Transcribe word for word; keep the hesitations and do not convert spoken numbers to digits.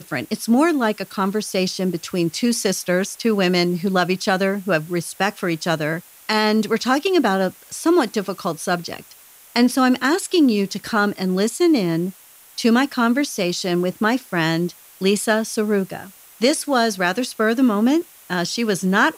different. It's more like a conversation between two sisters, two women who love each other, who have respect for each other. And we're talking about a somewhat difficult subject. And so I'm asking you to come and listen in to my conversation with my friend, Lisa Saruga. This was rather spur of the moment. Uh, she was not